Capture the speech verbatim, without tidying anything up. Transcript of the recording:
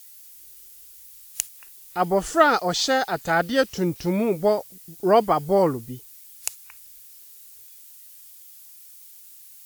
Abofra a ohye atade tuntumu bo rubber ball bi.